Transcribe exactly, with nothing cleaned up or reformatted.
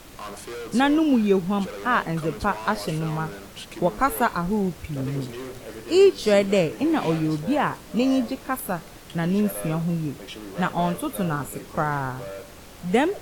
Na no mu yehwam a enzepa ahyenoma wakasa ahu pii. Each day ina oyobi a nenye kasa na ninsua ho ye na ontoto na ase kra. Dem